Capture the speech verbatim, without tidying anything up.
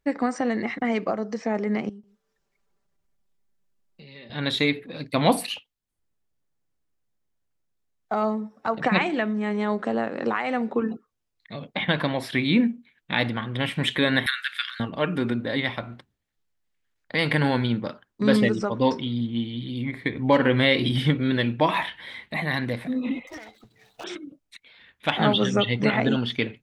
فكرك مثلا احنا هيبقى رد فعلنا ايه؟ انا شايف كمصر. اه، او احنا كعالم يعني، او كالعالم كله. احنا كمصريين عادي، ما عندناش مشكله ان احنا ندافع عن الارض ضد اي حد، ايا كان هو مين بقى، امم بشري بالظبط. فضائي بر مائي من البحر، احنا هندافع. فاحنا اه مش مش بالظبط، دي هيكون عندنا حقيقة. مشكله.